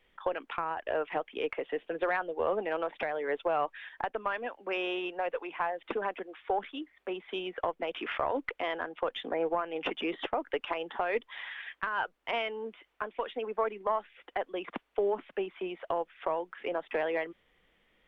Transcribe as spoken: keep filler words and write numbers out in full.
important part of healthy ecosystems around the world and in Australia as well. At the moment, we know that we have two hundred forty species of native frog and unfortunately one introduced frog, the cane toad. Uh, and unfortunately, we've already lost at least four species of frogs in Australia, and